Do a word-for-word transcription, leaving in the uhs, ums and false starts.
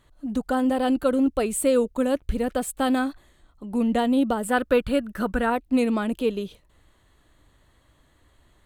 दुकानदारांकडून पैसे उकळत फिरत असताना गुंडांनी बाजारपेठेत घबराट निर्माण केली.